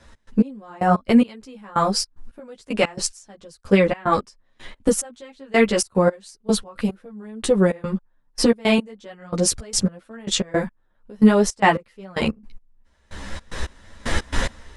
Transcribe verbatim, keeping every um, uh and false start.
Meanwhile, in the empty house, from which the guests had just cleared out, the subject of their discourse was walking from room to room, surveying the general displacement of furniture, with no ecstatic feeling.